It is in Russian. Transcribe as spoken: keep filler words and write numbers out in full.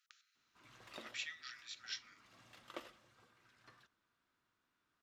Вообще уже не смешно.